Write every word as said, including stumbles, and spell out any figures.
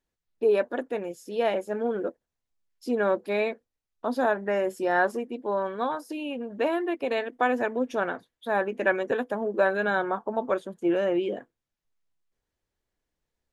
que ella pertenecía a ese mundo, sino que, o sea, le decía así tipo, no, sí, dejen de querer parecer buchonas, o sea, literalmente la están juzgando nada más como por su estilo de vida.